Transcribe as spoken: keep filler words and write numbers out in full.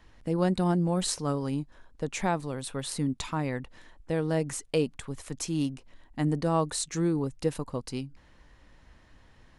They went on more slowly. The travelers were soon tired. Their legs ached with fatigue, and the dogs drew with difficulty.